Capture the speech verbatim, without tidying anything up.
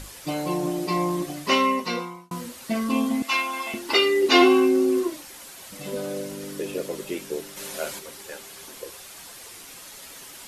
Fish up on the G chord. Uh,